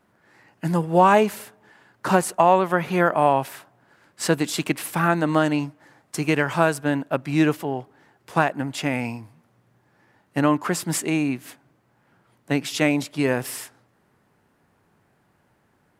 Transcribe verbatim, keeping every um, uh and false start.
And the wife cuts all of her hair off so that she could find the money to get her husband a beautiful platinum chain. And on Christmas Eve, they exchange gifts.